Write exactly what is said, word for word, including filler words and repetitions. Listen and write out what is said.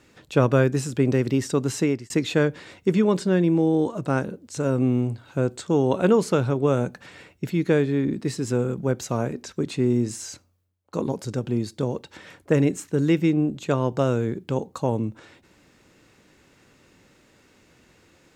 Jarbo, this has been David Eastaugh, the C eighty-six Show. If you want to know any more about um, her tour and also her work, if you go to, this is a website which is got lots of W's dot, then it's the living jarbo dot com.